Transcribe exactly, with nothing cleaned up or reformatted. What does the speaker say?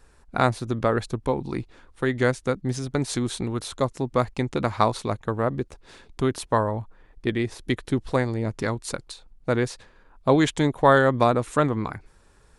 answered the barrister boldly, for he guessed that Missus Bensusan would scuttle back into the house like a rabbit to its burrow did he speak too plainly at the outset. That is, I wish to inquire about a friend of mine.